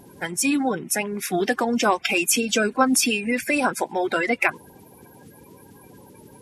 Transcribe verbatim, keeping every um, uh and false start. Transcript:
能支援政府的工作，其次序均次於飛行服務隊的緊